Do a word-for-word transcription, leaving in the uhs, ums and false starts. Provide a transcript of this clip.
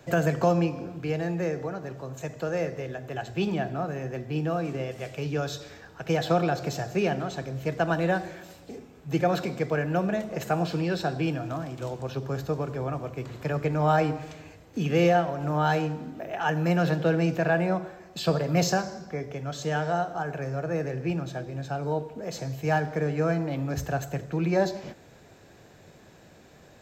Estas del cómic vienen de, bueno, del concepto de, de, de las viñas, ¿no? de, del vino y de, de aquellos, aquellas orlas que se hacían, ¿no? O sea, que en cierta manera, digamos que, que por el nombre estamos unidos al vino, ¿no? Y luego, por supuesto, porque, bueno, porque creo que no hay idea o no hay, al menos en todo el Mediterráneo, sobremesa que, que no se haga alrededor de, del vino. O sea, el vino es algo esencial, creo yo, en, en nuestras tertulias.